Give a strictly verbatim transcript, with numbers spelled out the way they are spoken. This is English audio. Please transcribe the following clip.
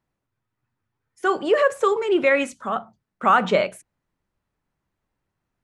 So you have so many various pro- projects.